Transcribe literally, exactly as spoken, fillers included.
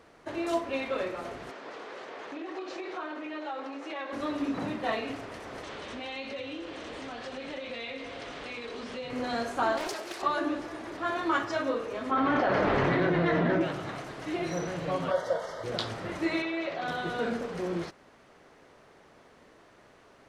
कि ऑपरेट होएगा मैंने कुछ भी खाना पीना लाउड नहीं सी। I was on liquid diet. मैं गई हिमाचल के घरे गए तो उस दिन साथ और हाँ मैं माचा बोल रही हूँ मामा चाचा